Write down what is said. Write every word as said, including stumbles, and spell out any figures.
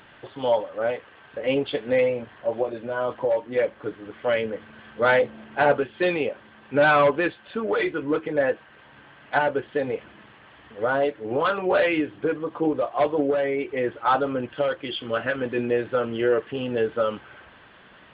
smaller, right? The ancient name of what is now called, yeah, because of the framing, right? Abyssinia. Now, there's two ways of looking at Abyssinia, right? One way is biblical, the other way is Ottoman Turkish, Mohammedanism, Europeanism,